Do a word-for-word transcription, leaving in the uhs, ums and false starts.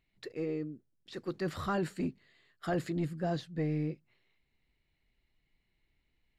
שכותב חלפי, חלפי נפגש ב...